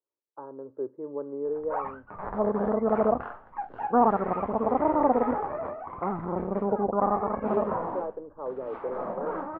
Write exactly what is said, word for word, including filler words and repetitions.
อ่านหนังสือพิมพ์วันนี้หรือยังกลายเป็นข่าวใหญ่ไปแล้ว